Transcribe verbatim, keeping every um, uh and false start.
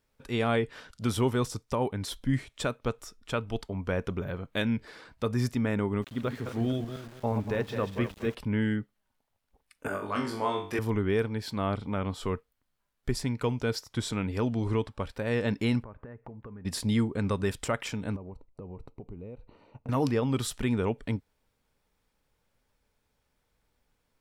A I de zoveelste touw en spuug chatbot, chatbot om bij te blijven. En dat is het in mijn ogen ook. Ik heb dat gevoel al een tijdje dat Big Tech nu uh, langzaamaan aan het evolueren is naar, naar een soort pissing contest tussen een heleboel grote partijen. En één partij komt dan met iets nieuws en dat heeft traction en dat wordt, dat wordt populair. En al die anderen springen daarop en